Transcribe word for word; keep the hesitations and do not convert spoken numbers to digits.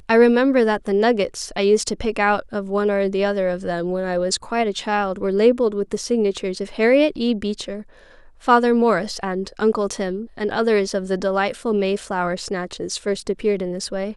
I remember that the nuggets I used to pick out of one or the other of them when I was quite a child were labeled with the signatures of Harriet E. Beecher, Father Morris, and Uncle Tim, and others of the delightful Mayflower snatches first appeared in this way.